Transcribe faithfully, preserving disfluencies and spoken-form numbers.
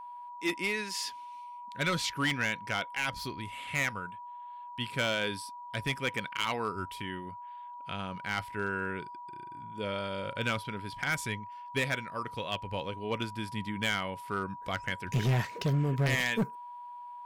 it is... I know Screen Rant got absolutely hammered because I think like an hour or two um, after the announcement of his passing, they had an article up about like, well, what does Disney do now for Black Panther two? Yeah, give him a break. And